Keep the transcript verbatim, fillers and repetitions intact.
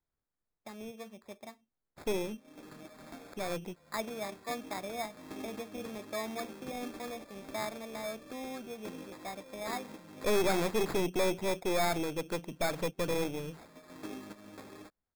amigos, etcétera. Sí. La de ayudar con tareas, es decir, me tomo el tiempo de explicármela de tuyo y explicarte algo. Y digamos el simple hecho de cuidarlos, de preocuparse por ellos.